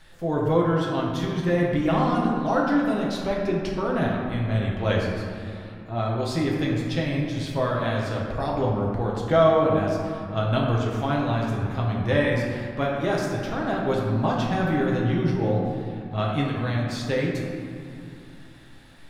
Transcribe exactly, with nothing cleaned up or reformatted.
For voters on Tuesday, beyond larger than expected turnout in many places. Uh, we'll see if things change as far as uh, problem reports go and as uh, numbers are finalized in the coming days. But yes, the turnout was much heavier than usual uh, in the Granite State.